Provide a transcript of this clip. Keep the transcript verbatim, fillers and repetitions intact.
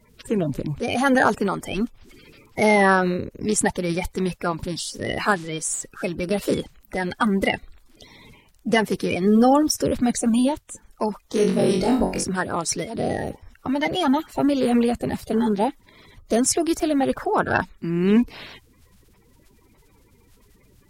alltid någonting. Det händer alltid någonting. Eh, vi snackade jättemycket om prins Harrys självbiografi, den andra. Den fick ju enormt stor uppmärksamhet. Och det var ju den boken som Harry avslöjade ja, men den ena familjehemligheten efter den andra. Den slog ju till och med rekord, va? Mm.